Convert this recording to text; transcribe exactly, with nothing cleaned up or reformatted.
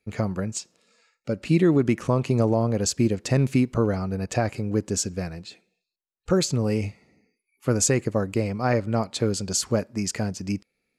encumbrance, but Peter would be clunking along at a speed of ten feet per round and attacking with disadvantage. Personally, for the sake of our game, I have not chosen to sweat these kinds of details.